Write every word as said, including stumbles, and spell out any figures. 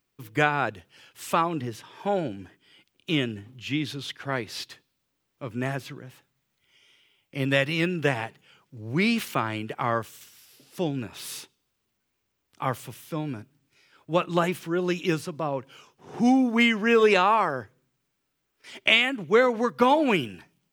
of God found his home in Jesus Christ of Nazareth. And that in that we find our fullness, our fulfillment, what life really is about, who we really are, and where we're going.